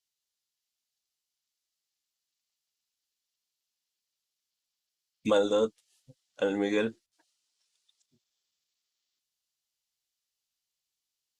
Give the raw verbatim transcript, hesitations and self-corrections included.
Maldad al Miguel.